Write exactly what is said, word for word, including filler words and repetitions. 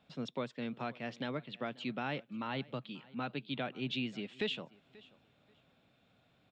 on the Sports Gambling Podcast Network is brought to you by MyBookie. MyBookie dot A G is the official